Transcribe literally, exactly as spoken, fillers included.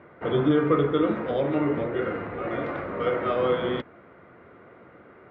പരിചയപ്പെടുത്തലും ഓർമ്മകൾ പങ്കിടലും ആണ് ഈ